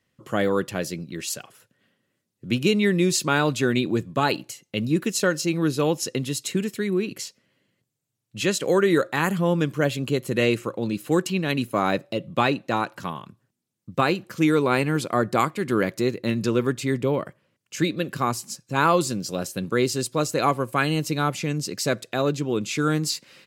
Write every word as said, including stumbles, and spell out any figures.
prioritizing yourself. Begin your new smile journey with Byte, and you could start seeing results in just two to three weeks. Just order your at-home impression kit today for only fourteen ninety-five dollars at byte dot com. Byte clear liners are doctor-directed and delivered to your door. Treatment costs thousands less than braces, plus they offer financing options, accept eligible insurance,